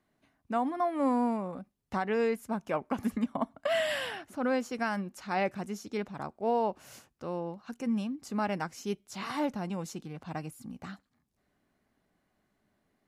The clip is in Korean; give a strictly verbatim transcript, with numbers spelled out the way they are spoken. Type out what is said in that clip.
너무너무 다를 수밖에 없거든요. 서로의 시간 잘 가지시길 바라고 또 학교님 주말에 낚시 잘 다녀오시길 바라겠습니다.